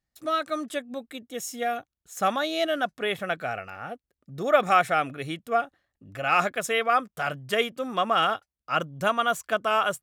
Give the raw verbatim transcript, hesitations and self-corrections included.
अस्माकं चेक्बुक् इत्यस्य समयेन न प्रेषणकारणात् दूरभाषां गृहीत्वा ग्राहकसेवां तर्जयितुं मम अर्धमनस्कता अस्ति।